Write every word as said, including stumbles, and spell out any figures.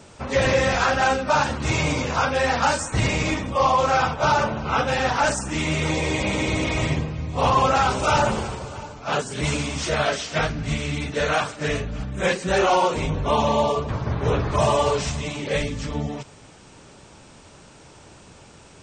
انالمهدی همه هستیم با رهبر، همه هستیم با رهبر. از ریشش کندی درخت فتنه را این بار، گل کاشتی ای جون